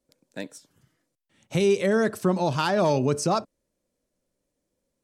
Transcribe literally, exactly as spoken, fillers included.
Thanks. Hey, Eric from Ohio. What's up?